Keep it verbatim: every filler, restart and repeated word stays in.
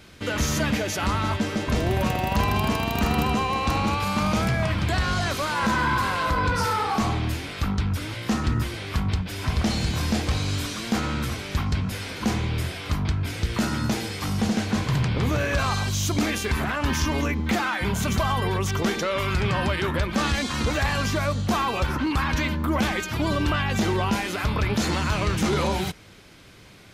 The circus are white elephants. They are submissive and truly kind, such valorous creatures nowhere you can find. They'll show power, magic grace, will amaze your eyes and bring smiles to your